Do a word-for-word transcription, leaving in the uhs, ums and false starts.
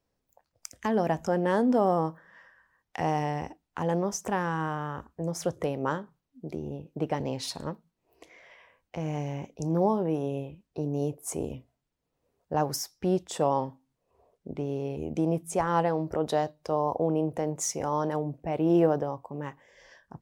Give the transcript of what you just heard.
Allora, tornando, ehm, alla nostra al nostro tema di di Ganesha, ehm, i nuovi inizi, l'auspicio di di iniziare un progetto, un'intenzione, un periodo come